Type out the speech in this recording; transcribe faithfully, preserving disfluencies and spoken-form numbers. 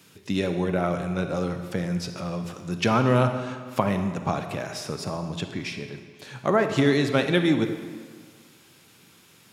the uh, word out and let other fans of the genre find the podcast. So it's all much appreciated. All right, here is my interview with